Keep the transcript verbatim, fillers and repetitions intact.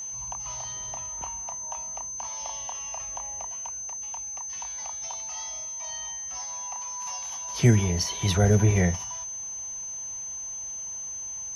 Here he is. He's right over here.